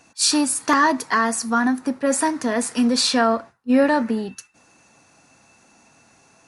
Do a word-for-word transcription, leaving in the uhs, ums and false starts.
She starred as one of the presenters in the show Eurobeat.